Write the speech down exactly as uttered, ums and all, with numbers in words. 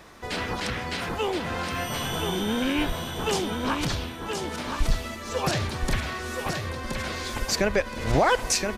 It's gonna be what?